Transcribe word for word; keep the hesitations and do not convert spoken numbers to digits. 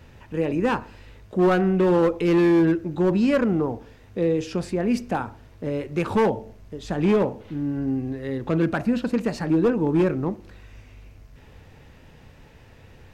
realidad. Cuando el gobierno eh, socialista eh, dejó, salió, mmm, eh, cuando el Partido Socialista salió del gobierno,